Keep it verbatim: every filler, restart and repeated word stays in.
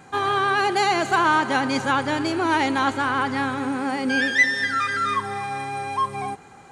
साजनी साजनी मायना साजनी